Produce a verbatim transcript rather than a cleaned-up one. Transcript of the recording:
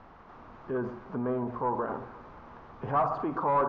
is the main program. It has to be called